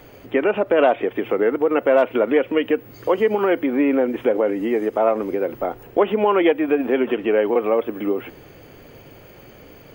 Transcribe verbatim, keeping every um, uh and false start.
Και δεν θα περάσει αυτή η ιστορία. Δεν μπορεί να περάσει. Δηλαδή, ας πούμε, και όχι μόνο επειδή είναι αντισυνταγματική, γιατί παράνομη κτλ. Όχι μόνο γιατί δεν θέλει ο κερκυραϊκός λαός την πλήρωση.